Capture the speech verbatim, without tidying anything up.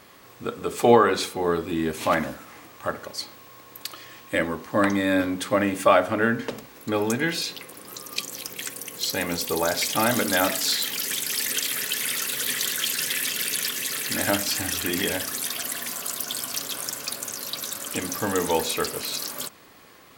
The, the four is for the finer particles. And we're pouring in twenty-five hundred milliliters, same as the last time, but now it's now it's in the uh, impermeable surface.